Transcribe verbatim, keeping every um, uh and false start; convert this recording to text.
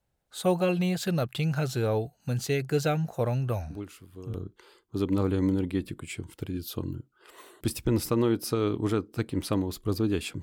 सगालनि सोनाबथिं हाजोआव मोनसे गोजाम खरं दं। Больше в возобновляемую энергетику, чем в традиционную. Постепенно становится уже таким самовоспроизводящим.